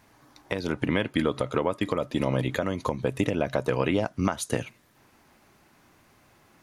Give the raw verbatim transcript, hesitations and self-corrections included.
Es el primer piloto acrobático latinoamericano en competir en la categoría Máster.